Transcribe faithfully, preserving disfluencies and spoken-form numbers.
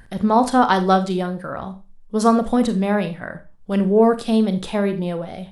At Malta, I loved a young girl, was on the point of marrying her, when war came and carried me away.